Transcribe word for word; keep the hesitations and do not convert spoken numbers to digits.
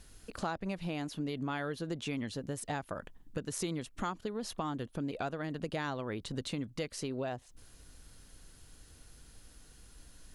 Clapping of hands from the admirers of the juniors at this effort, but the seniors promptly responded from the other end of the gallery to the tune of Dixie with